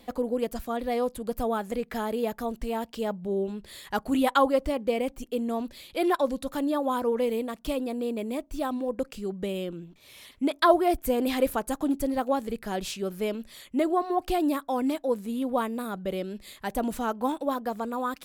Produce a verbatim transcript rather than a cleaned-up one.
kuruguria tabarira ya utungata wa thirikari ya kaunti ya Kiambu. Kuria augete ndereti ino ina uthutukania wa ruriri na Kenya ni nene ti ya mundu kiumbe. Ni augete ni hari bata kunyitanira gwa thirikari ciothe niguo Mukenya one uthii wa nambere ata mubango wa gavana wa